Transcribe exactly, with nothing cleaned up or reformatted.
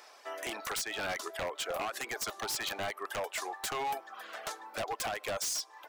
in precision agriculture. I think it's a precision agricultural tool that will take us